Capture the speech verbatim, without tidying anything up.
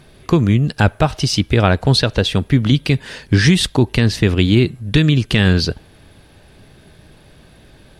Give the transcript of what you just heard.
commune à participer à la concertation publique jusqu'au quinze février deux mille quinze.